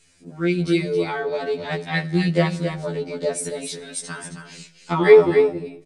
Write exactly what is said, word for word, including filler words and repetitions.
redo our wedding. I, I we definitely want to do destination this time. Um,